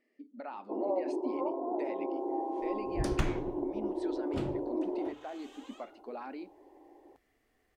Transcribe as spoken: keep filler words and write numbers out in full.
Bravo, non ti astieni, deleghi. Deleghi anche minuziosamente, con tutti i dettagli e tutti i particolari,